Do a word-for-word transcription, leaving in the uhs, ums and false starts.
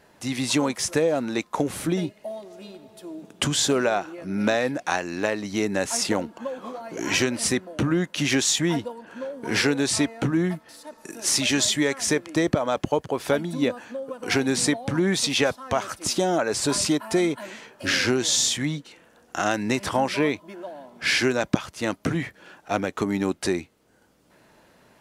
divisions externes, les conflits, tout cela mène à l'aliénation. Je ne sais plus qui je suis. Je ne sais plus si je suis accepté par ma propre famille. Je ne sais plus si j'appartiens à la société. Je suis un étranger. Je n'appartiens plus à ma communauté.